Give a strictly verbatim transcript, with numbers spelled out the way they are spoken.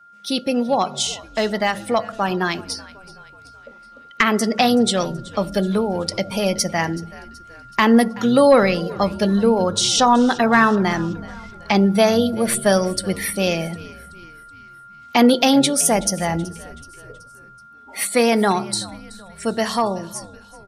keeping watch over their flock by night. And an angel of the Lord appeared to them, and the glory of the Lord shone around them, and they were filled with fear. And the angel said to them, "Fear not, for behold,